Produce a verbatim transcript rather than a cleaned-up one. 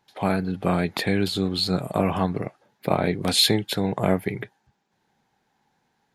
Inspired by "Tales of the Alhambra" by Washington Irving.